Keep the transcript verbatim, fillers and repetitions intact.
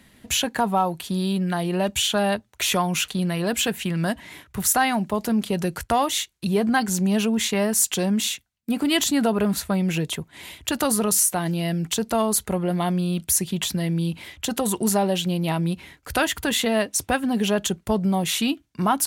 Kawałki, najlepsze książki, najlepsze filmy powstają po tym, kiedy ktoś jednak zmierzył się z czymś niekoniecznie dobrym w swoim życiu. Czy to z rozstaniem, czy to z problemami psychicznymi, czy to z uzależnieniami. Ktoś, kto się z pewnych rzeczy podnosi, ma